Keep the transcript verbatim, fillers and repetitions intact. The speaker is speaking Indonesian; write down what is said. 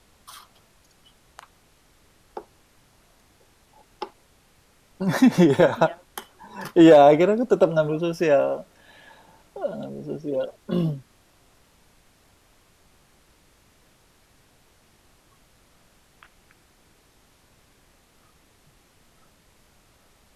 Iya, iya akhirnya aku tetap ngambil sosial. Eh, ngambil sosial.